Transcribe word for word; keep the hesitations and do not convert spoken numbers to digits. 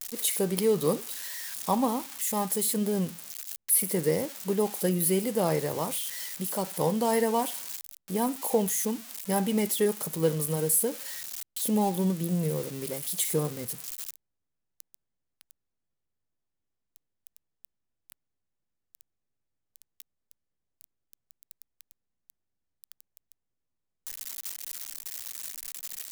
çıkabiliyordun. Ama şu an taşındığım sitede blokta yüz elli daire var. Bir katta on daire var. Yan komşum, yani bir metre yok kapılarımızın arası. Kim olduğunu bilmiyorum bile. Hiç görmedim.